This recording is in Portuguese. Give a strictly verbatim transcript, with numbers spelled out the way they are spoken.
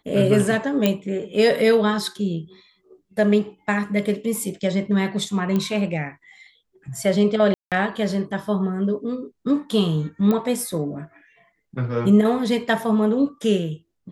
É, Aham. exatamente. Eu, eu acho que também parte daquele princípio que a gente não é acostumado a enxergar. Se a gente olhar que a gente está formando um, um quem, uma pessoa, e Aham. não a gente está formando um quê.